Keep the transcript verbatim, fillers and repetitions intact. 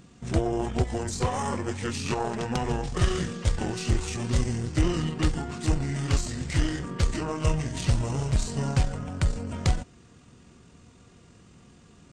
وار بکن سر بکش جان منو ای عاشق شده دل بگو تو میرسی کی که من همیشه مستم